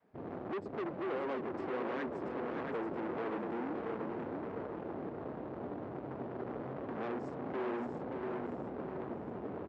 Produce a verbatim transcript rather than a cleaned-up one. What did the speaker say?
It's pretty good. I like the tail lights. Tail lights are the L E D. Nice, big.